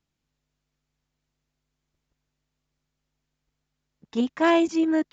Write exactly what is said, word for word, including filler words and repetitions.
議会事務